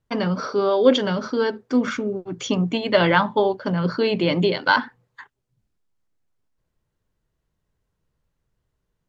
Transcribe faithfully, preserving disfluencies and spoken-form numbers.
太能喝，我只能喝度数挺低的，然后可能喝一点点吧。